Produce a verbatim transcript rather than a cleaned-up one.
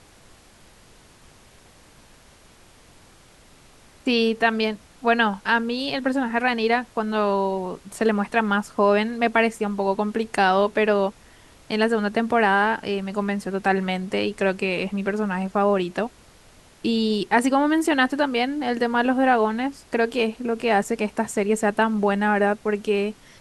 Sí, también. Bueno, a mí el personaje de Rhaenyra, cuando se le muestra más joven, me parecía un poco complicado, pero en la segunda temporada eh, me convenció totalmente y creo que es mi personaje favorito. Y así como mencionaste también el tema de los dragones, creo que es lo que hace que esta serie sea tan buena, ¿verdad? Porque